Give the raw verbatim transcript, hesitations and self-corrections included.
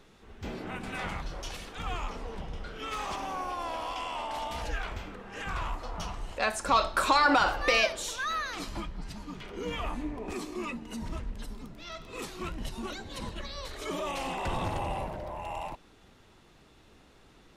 That's called karma, bitch.